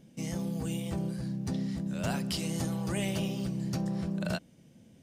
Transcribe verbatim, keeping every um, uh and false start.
can win, I can reign.